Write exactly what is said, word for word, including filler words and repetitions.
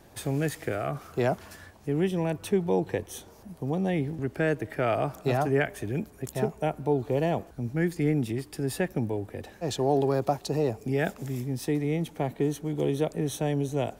So on this car, yeah, the original had two bulkheads. But when they repaired the car yeah. after the accident, they yeah. took that bulkhead out and moved the hinges to the second bulkhead. Okay, so all the way back to here? Yeah, you can see the hinge packers, we've got exactly the same as that.